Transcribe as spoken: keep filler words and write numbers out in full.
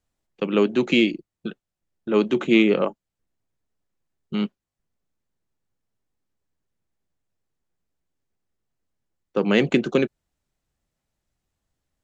طب لو ادوكي لو ادوكي اه مم. طب ما يمكن تكوني